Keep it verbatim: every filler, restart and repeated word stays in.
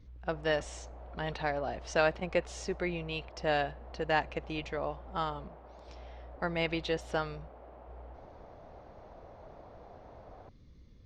of this my entire life. So I think it's super unique to, to that cathedral, um, or maybe just some